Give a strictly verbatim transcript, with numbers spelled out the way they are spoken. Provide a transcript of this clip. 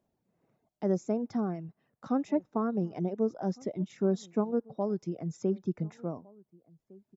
At the same time, contract farming enables us to ensure stronger quality and safety control.